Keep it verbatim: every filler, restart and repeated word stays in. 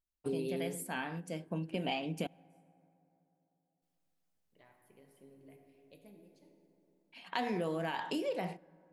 Che E interessante, complimenti. grazie, grazie mille. E te invece? Allora, io in realtà